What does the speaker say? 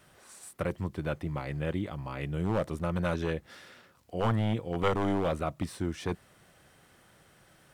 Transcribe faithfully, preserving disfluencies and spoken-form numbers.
stretnú teda tí minery a minujú a to znamená, že oni overujú a zapisujú všetko